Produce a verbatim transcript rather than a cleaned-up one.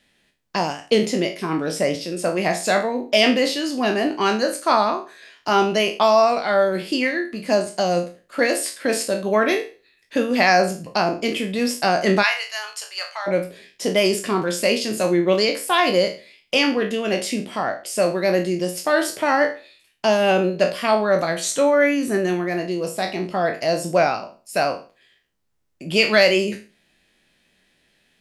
uh, intimate conversation. So we have several ambitious women on this call. Um, they all are here because of Chris, Krista Gordon, who has um, introduced, uh, invited them to be a part of today's conversation. So we're really excited, and we're doing a two-part. So we're going to do this first part, um, the power of our stories, and then we're going to do a second part as well. So get ready.